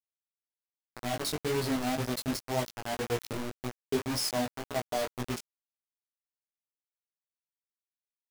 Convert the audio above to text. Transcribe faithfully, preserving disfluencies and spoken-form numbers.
vários supervisionários, ações relacionadas à prevenção contra a prática de